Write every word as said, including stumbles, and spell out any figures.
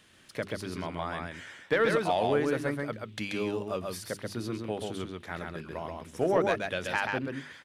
skepticism online. There is always, I think, a deal of skepticism. Pollsters have kind of been wrong before. That does happen.